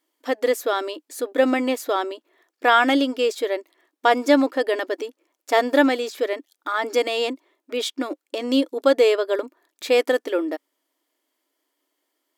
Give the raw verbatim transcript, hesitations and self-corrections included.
വീരഭദ്രസ്വാമി, സുബ്രഹ്മണ്യസ്വാമി, പ്രാണലിംഗേശ്വരൻ, പഞ്ചമുഖഗണപതി, ചന്ദ്രമലീശ്വരൻ, ആഞ്ജനേയൻ, വിഷ്ണു എന്നീ ഉപദേവകളും ക്ഷേത്രത്തിലുണ്ട്.